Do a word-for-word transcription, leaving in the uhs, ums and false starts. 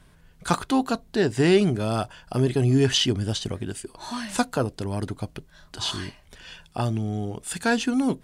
格闘家って全員がアメリカの ユーエフシー を目指してるわけですよ、はい、サッカーだったらワールドカップだし、はい、あの世界中の